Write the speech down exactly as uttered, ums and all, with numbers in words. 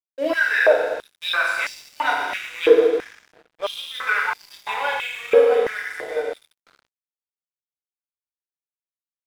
Una de las es una película. Nosotros tenemos nueve